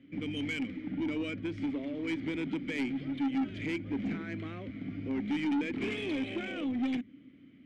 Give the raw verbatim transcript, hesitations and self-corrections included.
The momentum. You know what? This has always been a debate. Do you take the timeout or do you let...